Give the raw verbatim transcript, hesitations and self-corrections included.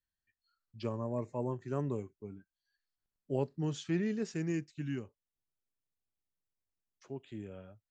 Canavar falan filan da yok böyle. O atmosferiyle seni etkiliyor. Çok iyi ya.